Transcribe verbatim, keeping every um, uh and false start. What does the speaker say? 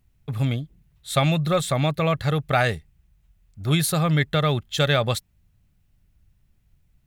ଭୂମି ସମୁଦ୍ର ସମତଳଠାରୁ ପ୍ରାୟ ଦୁଇ ଶହ ମିଟର ଉଚ୍ଚରେ ଅବସ୍